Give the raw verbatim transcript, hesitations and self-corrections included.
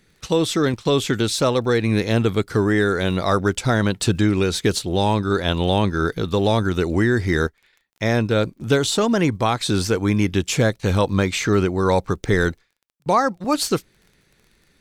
closer and closer to celebrating the end of a career, and our retirement to-do list gets longer and longer the longer that we're here. And uh, there's so many boxes that we need to check to help make sure that we're all prepared. Barb, what's the